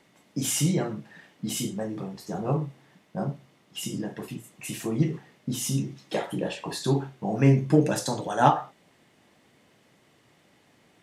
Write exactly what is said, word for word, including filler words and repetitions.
Ici, hein, ici, le manubrium sternum, hein, ici l'apophyse xiphoïde, ici les cartilages costaux. On met une pompe à cet endroit-là.